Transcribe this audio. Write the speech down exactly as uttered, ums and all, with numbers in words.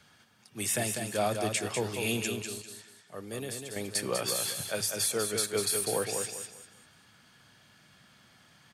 We thank you, God, that your holy angels are ministering to us as the service goes forth.